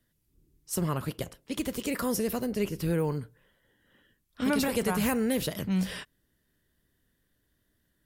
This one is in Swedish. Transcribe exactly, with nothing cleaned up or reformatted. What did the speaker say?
som han har skickat. Vilket jag tycker är konstigt. Jag fattar inte riktigt hur hon... Han kanske skickat det till henne i och för sig. Mm.